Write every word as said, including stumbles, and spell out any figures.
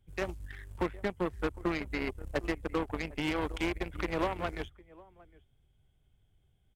Putem pur și simplu să spui de aceste două cuvinte, e ok, pentru că ne luăm la mișto.